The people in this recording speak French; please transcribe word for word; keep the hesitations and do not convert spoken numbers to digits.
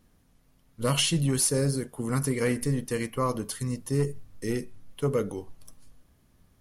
L'archidiocèse couvre l'intégralité du territoire de Trinité-et-Tobago.